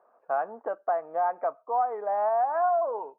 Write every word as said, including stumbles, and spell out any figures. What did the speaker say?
ฉันจะแต่งงานกับก้อยแล้ว